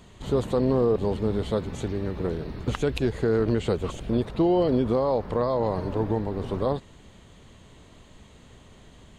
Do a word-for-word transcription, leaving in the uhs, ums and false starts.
Все остальное должны решать население Украины. Без всяких вмешательств. Никто не дал права другому государству